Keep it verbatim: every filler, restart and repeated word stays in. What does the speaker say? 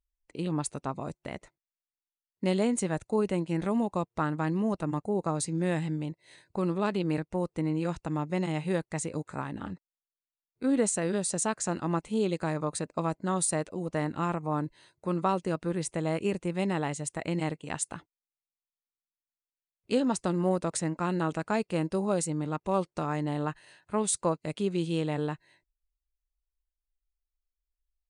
ilmastotavoitteet. Ne lensivät kuitenkin romukoppaan vain muutama kuukausi myöhemmin, kun Vladimir Putinin johtama Venäjä hyökkäsi Ukrainaan. Yhdessä yössä Saksan omat hiilikaivokset ovat nousseet uuteen arvoon, kun valtio pyristelee irti venäläisestä energiasta. Ilmastonmuutoksen kannalta kaikkein tuhoisimmilla polttoaineilla, rusko- ja kivihiilellä,